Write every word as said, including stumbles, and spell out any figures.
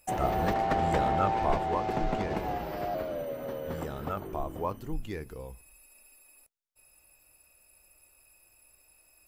Stanek Jana Pawła drugiego. Jana Pawła drugiego.